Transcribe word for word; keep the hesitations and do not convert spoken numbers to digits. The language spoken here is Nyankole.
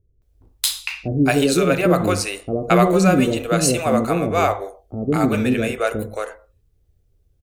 ahizooba ry'abakozi abakozi abingi nibasiimwa abakama baabo ahabw'emirimo ei barikukora.